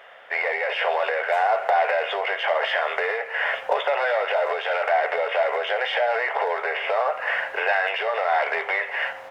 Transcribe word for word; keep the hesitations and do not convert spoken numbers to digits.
دیگری از شمال غرب بعد از ظهر چهارشنبه استان‌های آذربایجان غربی، آذربایجان شرقی، کردستان، زنجان و اردبیل